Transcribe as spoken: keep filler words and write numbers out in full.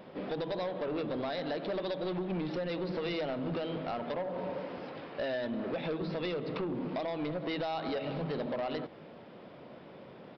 qodobada oo qori way badnaayeen laakiin labada qodob ugu miisaanay ugu sabeeyaan bugan aan qoro een waxa ugu sabeeyo kow anoo mihnadayda iyo xirfadayda qoraalid